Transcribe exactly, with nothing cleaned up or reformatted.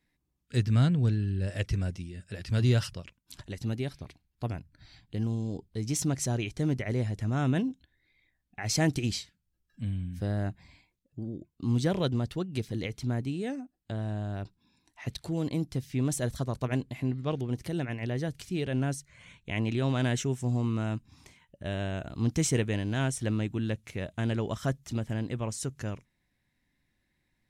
إدمان والاعتمادية؟ الاعتمادية أخطر. الاعتمادية أخطر طبعا، لأنه جسمك صار يعتمد عليها تماما عشان تعيش. مم. فمجرد ما توقف الاعتمادية آه حتكون أنت في مسألة خطر. طبعا إحنا برضو بنتكلم عن علاجات كثير. الناس يعني اليوم أنا أشوفهم آه منتشرة بين الناس لما يقول لك أنا لو أخذت مثلا إبرة السكر